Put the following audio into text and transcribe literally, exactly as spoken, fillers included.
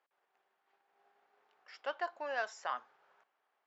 что такое оса?